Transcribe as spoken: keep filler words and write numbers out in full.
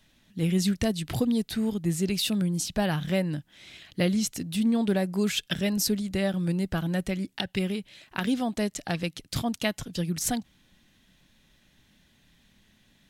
Les résultats du premier tour des élections municipales à Rennes. La liste d'Union de la gauche Rennes Solidaire menée par Nathalie Appéré arrive en tête avec trente-quatre virgule cinq pour cent.